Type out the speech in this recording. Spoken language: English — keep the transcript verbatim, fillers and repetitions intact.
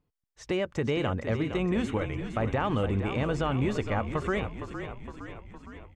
Stay up to date on everything newsworthy by downloading the Amazon Music app for free.